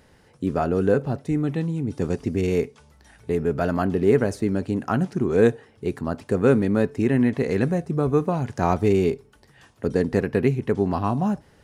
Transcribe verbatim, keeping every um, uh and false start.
ඉවලොල පත්වීමට නියමිතව තිබේ. ලේබර් බල මණ්ඩලයේ රැස්වීමකින් අනතුරුව ඒකමතිකව මෙම තීරණයට එළඹ ඇති බව වාර්තා වේ. නොදන් ටෙරටරි හිටපු මහා